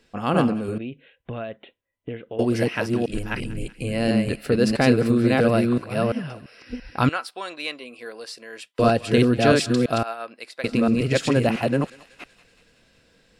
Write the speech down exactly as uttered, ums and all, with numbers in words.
going on in the movie, but there's always a happy ending. And for this kind of movie, they're like, well, I'm not spoiling the ending here, listeners, but they were just um, expecting, they just wanted to head in.